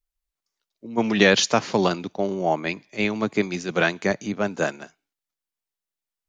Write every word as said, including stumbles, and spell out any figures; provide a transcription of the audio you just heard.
Uma mulher está falando com um homem em uma camisa branca e bandana.